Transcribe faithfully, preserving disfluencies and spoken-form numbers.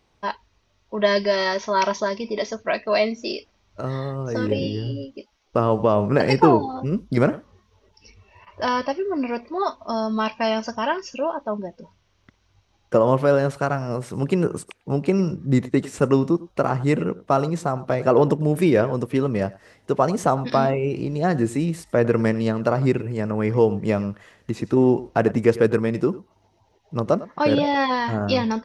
udah agak selaras lagi, tidak sefrekuensi. Oh iya iya. Sorry. Gitu. Paham paham. Nah Tapi itu, kalau hmm, gimana? eh, tapi menurutmu eh, Marvel yang sekarang seru atau enggak tuh? Kalau Marvel yang sekarang s- mungkin mungkin di titik seru tuh terakhir paling sampai kalau untuk movie ya, untuk film ya, itu paling sampai Mm-mm. ini aja sih Spider-Man yang terakhir yang No Way Home yang di situ ada tiga Spider-Man itu nonton? Oh Daerah? iya, iya Nah, nonton